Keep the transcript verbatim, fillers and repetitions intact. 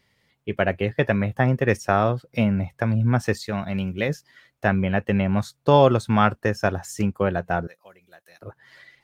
Y para aquellos que también están interesados en esta misma sesión en inglés, también la tenemos todos los martes a las cinco de la tarde, hora Inglaterra.